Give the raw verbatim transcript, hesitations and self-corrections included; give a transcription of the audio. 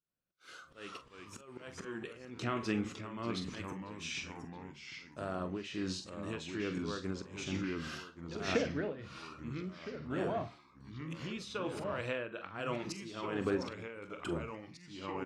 like the record and counting for the most make-a-wish uh, wishes in the history of the organization. Oh, shit, really? Mm-hmm. Shit, really? Yeah. Wow. He's so far ahead, I don't see how anybody's going to do it.